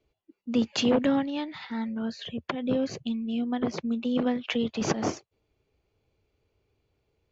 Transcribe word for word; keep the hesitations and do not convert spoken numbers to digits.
The Guidonian hand was reproduced in numerous medieval treatises.